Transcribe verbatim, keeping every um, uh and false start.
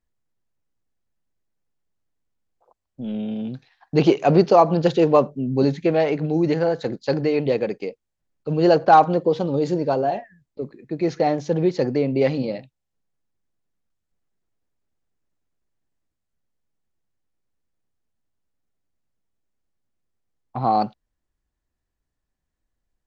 हम्म, देखिए अभी तो आपने जस्ट एक बात बोली थी कि मैं एक मूवी देख रहा था, चक, चक दे इंडिया करके। तो मुझे लगता है आपने क्वेश्चन वहीं से निकाला है। तो क्योंकि इसका आंसर भी चक दे इंडिया ही है। हाँ।